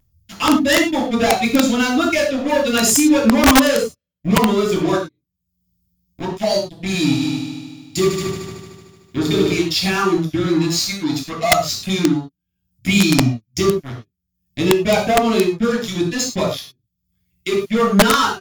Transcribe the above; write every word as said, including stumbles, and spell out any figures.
I'm thankful for that, because when I look at the world and I see what normal is, normal isn't working. We're called to be different. There's going to be a challenge during this series for us to be different. And in fact, I want to encourage you with this question. If you're not